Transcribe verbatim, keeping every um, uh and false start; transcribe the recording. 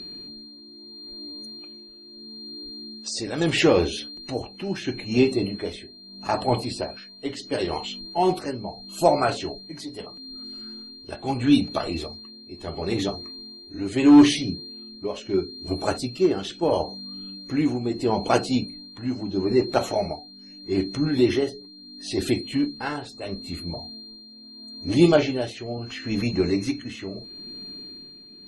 C'est la même chose pour tout ce qui est éducation, apprentissage, expérience, entraînement, formation, et cetera. La conduite, par exemple, est un bon exemple. Le vélo aussi, lorsque vous pratiquez un sport, plus vous mettez en pratique, plus vous devenez performant, et plus les gestes s'effectuent instinctivement. L'imagination suivie de l'exécution